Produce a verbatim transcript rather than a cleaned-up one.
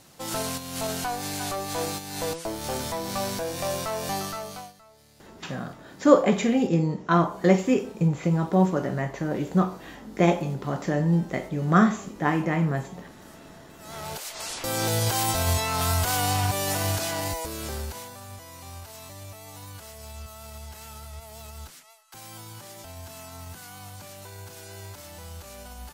Yeah. So actually in our, let's say in Singapore for that matter, it's not that important that you must die die must.